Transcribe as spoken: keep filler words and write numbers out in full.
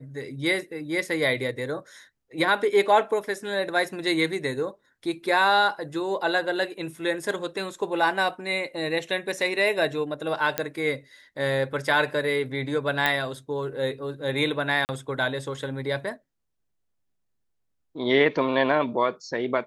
ये ये सही आइडिया दे रहे हो। यहाँ पे एक और प्रोफेशनल एडवाइस मुझे ये भी दे दो कि क्या जो अलग अलग इन्फ्लुएंसर होते हैं उसको बुलाना अपने रेस्टोरेंट पे सही रहेगा, जो मतलब आकर के अ, प्रचार करे, वीडियो बनाए, उसको रील बनाए, उसको डाले सोशल मीडिया पे। ये तुमने ना बहुत सही बात